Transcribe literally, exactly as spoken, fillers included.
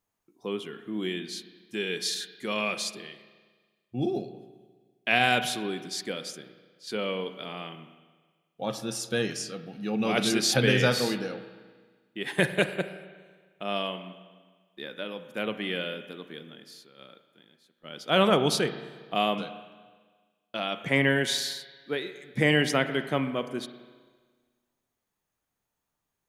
closer, who is disgusting. Ooh. Absolutely disgusting. So, um, watch this space. You'll know the news ten days after we do. Yeah. um, yeah, that'll that'll be a that'll be a nice, uh, nice surprise. I don't know. We'll see. Um, uh, Painter's like, Painter's not going to come up this.